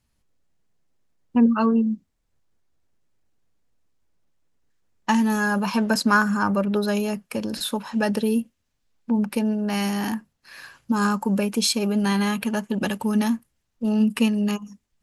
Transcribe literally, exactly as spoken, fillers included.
حلو قوي. انا بحب اسمعها برضو زيك الصبح بدري. ممكن آه، مع كوباية الشاي بالنعناع كده في البلكونة. ممكن